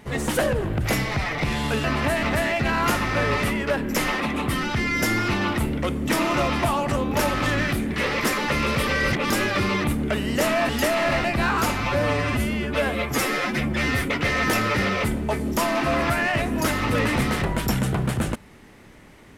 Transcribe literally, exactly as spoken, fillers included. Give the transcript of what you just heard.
Hang on, baby. Do the Baltimore thing. Let, let it out, baby. A boomerang with me.